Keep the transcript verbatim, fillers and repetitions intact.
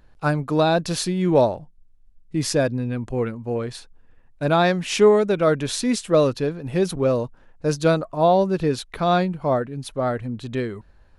"I'm glad to see you all," he said in an important voice, "and I am sure that our deceased relative in his will has done all that his kind heart inspired him to do."